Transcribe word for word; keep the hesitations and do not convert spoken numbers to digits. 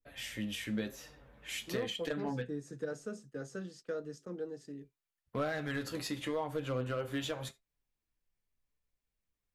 Je suis, je suis bête. Je suis, Non, je suis franchement, tellement bête. c'était c'était à ça, c'était à ça jusqu'à un destin bien essayé. Ouais, mais le truc, c'est que tu vois, en fait, j'aurais dû réfléchir parce que